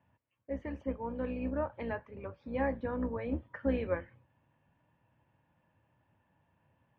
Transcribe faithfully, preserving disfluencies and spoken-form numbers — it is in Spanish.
Es el segundo libro en la trilogía John Wayne Cleaver.